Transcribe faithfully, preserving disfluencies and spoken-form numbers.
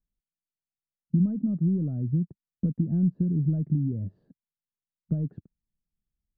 You might not realize it, but the answer is likely yes. By